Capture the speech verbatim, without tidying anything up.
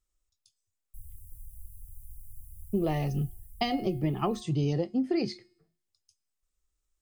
Lêzen en ik bin ôfstudearre yn Frysk.